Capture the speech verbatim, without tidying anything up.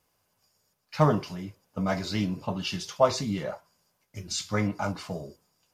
Currently, the magazine publishes twice a year, in spring and fall.